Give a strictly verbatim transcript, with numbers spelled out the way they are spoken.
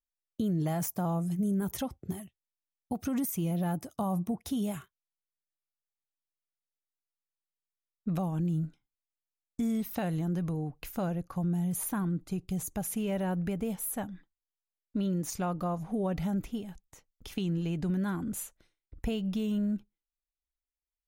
inläst av Nina Trottner och producerad av Bokea. Varning. I följande bok förekommer samtyckesbaserad B D S M med inslag av hårdhänthet, kvinnlig dominans, pegging,